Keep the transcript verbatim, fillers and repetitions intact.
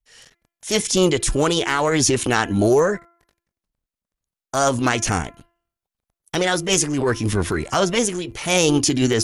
fifteen to twenty hours, if not more, of my time. I mean, I was basically working for free. I was basically paying to do this